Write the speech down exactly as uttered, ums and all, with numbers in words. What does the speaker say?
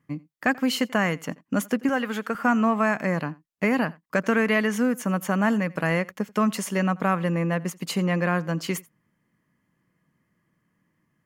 Как вы считаете, наступила ли в ЖКХ новая эра? Эра, в которой реализуются национальные проекты, в том числе направленные на обеспечение граждан чистой